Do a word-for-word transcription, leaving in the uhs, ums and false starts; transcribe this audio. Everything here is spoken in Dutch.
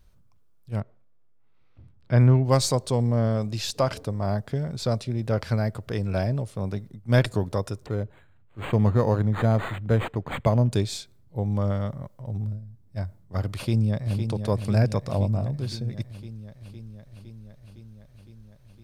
Ja. En hoe was dat om uh, die start te maken? Zaten jullie daar gelijk op één lijn? Of, want ik, ik merk ook dat het uh, voor sommige organisaties best ook spannend is om, uh, om uh, ja, waar begin je en tot wat leidt dat allemaal? Dus uh, ik